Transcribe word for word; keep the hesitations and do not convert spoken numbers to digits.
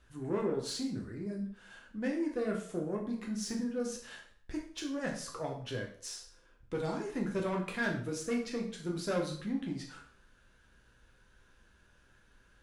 rural scenery and may therefore be considered as picturesque objects, but I think that on canvas they take to themselves beauties